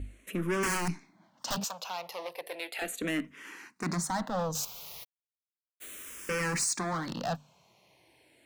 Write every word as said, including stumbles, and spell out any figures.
If you really take some time to look at the New Testament, the disciples, their story of